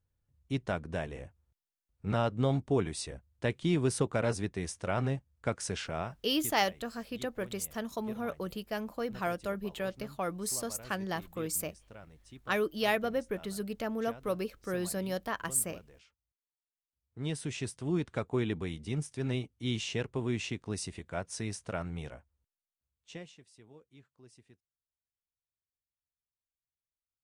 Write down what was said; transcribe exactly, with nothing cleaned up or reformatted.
и так далее. На одном полюсе такие высокоразвитые страны, как США, এই স্বায়ত্তশাসিত প্ৰতিষ্ঠানসমূহৰ অধিকাংশই ভাৰতৰ ভিতৰতে সৰ্বোচ্চ স্থান লাভ কৰিছে আৰু ইয়াৰ বাবে প্ৰতিযোগিতামূলক প্ৰৱেশ প্ৰয়োজনীয়তা আছে। Не существует какой-либо единственной и исчерпывающей классификации стран мира. Чаще всего их классификация